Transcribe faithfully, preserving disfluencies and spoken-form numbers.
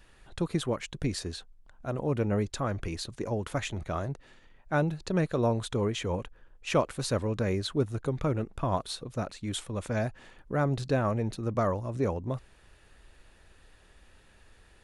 took his watch to pieces, an ordinary timepiece of the old-fashioned kind, and, to make a long story short, shot for several days with the component parts of that useful affair rammed down into the barrel of the old muff.